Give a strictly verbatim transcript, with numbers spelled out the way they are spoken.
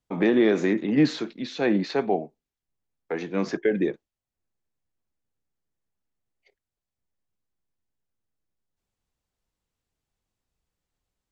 Beleza, isso, isso aí, isso é bom, pra gente não se perder.